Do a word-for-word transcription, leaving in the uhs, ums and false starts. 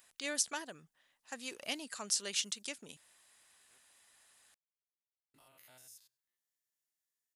Dearest madam, have you any consolation to give me?